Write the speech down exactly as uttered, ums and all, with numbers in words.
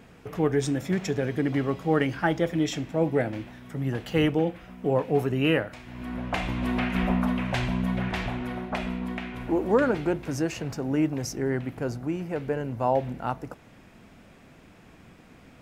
Recorders in the future that are going to be recording high-definition programming from either cable or over the air. We're in a good position to lead in this area because we have been involved in optical